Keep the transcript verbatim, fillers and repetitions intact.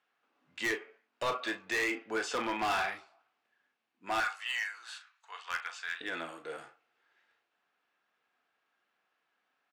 get up to date with some of my my views. Of course, like I said, you know, the